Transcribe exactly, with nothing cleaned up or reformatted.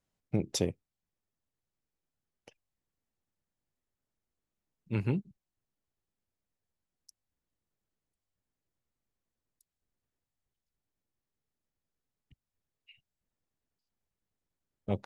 Mm, sí. Ujú. Ok.